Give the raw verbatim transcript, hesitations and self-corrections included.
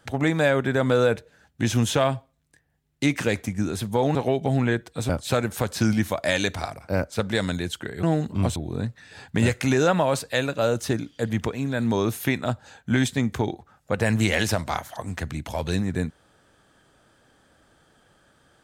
Problemet er jo det der med, at hvis hun så ikke rigtig gider, så vågner, så råber hun lidt, og så, ja. så er det for tidligt for alle parter. Ja. Så bliver man lidt skør. Mm. Og så ud, ikke? Men ja. jeg glæder mig også allerede til, at vi på en eller anden måde finder løsning på, hvordan vi alle sammen bare fucking kan blive proppet ind i den